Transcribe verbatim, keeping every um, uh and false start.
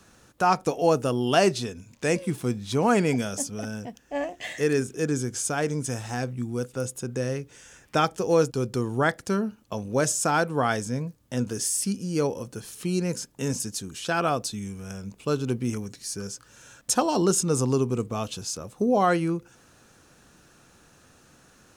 Doctor or the legend, thank you for joining us, man. It is it is exciting to have you with us today. Doctor Orr is the director of West Side Rising and the C E O of the Phoenix Institute. Shout out to you, man. Pleasure to be here with you, sis. Tell our listeners a little bit about yourself. Who are you?